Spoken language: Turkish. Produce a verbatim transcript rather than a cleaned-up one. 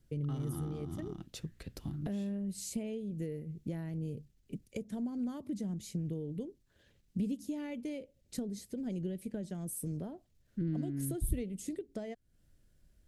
benim Aa, mezuniyetim. Çok kötü olmuş. Ee, şeydi yani e, tamam ne yapacağım şimdi oldum. Bir iki yerde çalıştım hani grafik ajansında hmm. ama kısa süreli çünkü dayan